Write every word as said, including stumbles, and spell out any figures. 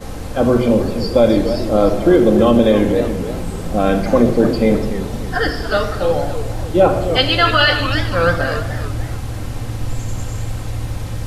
Aboriginal Studies, uh, three of them nominated me uh, in twenty thirteen. That is so cool. Yeah. And you know what? You deserve it.